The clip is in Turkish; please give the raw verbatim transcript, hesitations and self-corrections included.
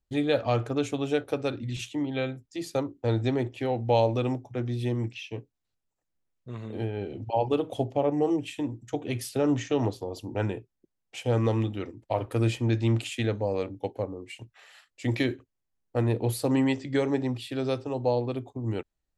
biriyle arkadaş olacak kadar ilişkimi ilerlettiysem yani demek ki o bağlarımı kurabileceğim bir kişi. Hı hı. Ee, bağları koparmam için çok ekstrem bir şey olması lazım. Yani şey anlamda diyorum. Arkadaşım dediğim kişiyle bağlarımı koparmam için. Çünkü hani o samimiyeti görmediğim kişiyle zaten o bağları kurmuyorum.